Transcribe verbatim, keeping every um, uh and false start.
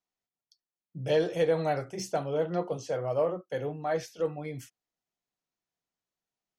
Bell era un artista moderno conservador, pero un maestro muy influyente.